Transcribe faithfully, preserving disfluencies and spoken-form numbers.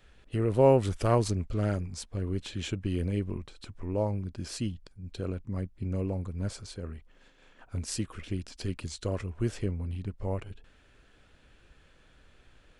He revolved a thousand plans by which he should be enabled to prolong the deceit until it might be no longer necessary, and secretly to take his daughter with him when he departed.